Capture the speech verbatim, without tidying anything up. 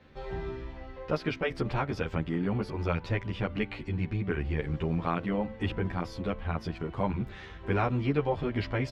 Das Gespräch zum Tagesevangelium ist unser täglicher Blick in die Bibel hier im Domradio. Ich bin Carsten Döpp, herzlich willkommen. Wir laden jede Woche Gesprächs